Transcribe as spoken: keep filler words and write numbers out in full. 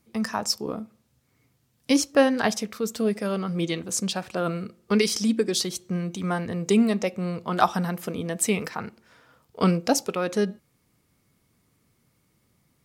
in Karlsruhe. Ich bin Architekturhistorikerin und Medienwissenschaftlerin und ich liebe Geschichten, die man in Dingen entdecken und auch anhand von ihnen erzählen kann. Und das bedeutet,